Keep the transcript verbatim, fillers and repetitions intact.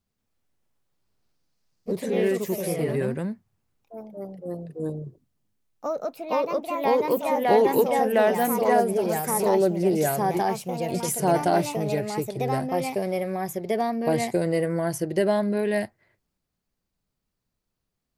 Bu Bu türleri türleri çok çok seviyorum. seviyorum. Ee, O, o O, türlerden o biraz türlerden O, o biraz türlerden o, o biraz türlerden kısa biraz da olabilir kısa yani. olabilir İki yani. saati aşmayacak İki şekilde. saati Başka aşmayacak önerim varsa bir de ben şekilde. Başka böyle önerim varsa bir de ben böyle Başka önerim varsa bir de ben böyle